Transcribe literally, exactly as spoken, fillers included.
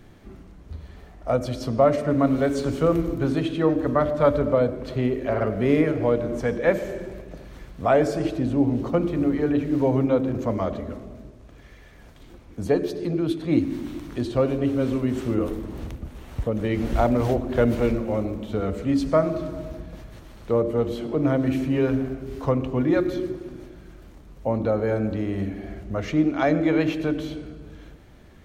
Als ich zum Beispiel meine letzte Firmenbesichtigung gemacht hatte bei T R W, heute Z F, weiß ich, die suchen kontinuierlich über hundert Informatiker. Selbst Industrie ist heute nicht mehr so wie früher, von wegen Ärmel hochkrempeln und äh, Fließband. Dort wird unheimlich viel kontrolliert und da werden die Maschinen eingerichtet.